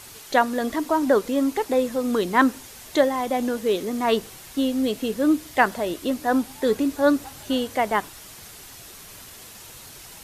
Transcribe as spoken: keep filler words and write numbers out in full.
Trong lần tham quan đầu tiên cách đây hơn mười năm, trở lại Đại Nội Huế lần này, chị Nguyễn Thị Hưng cảm thấy yên tâm, tự tin hơn khi cài đặt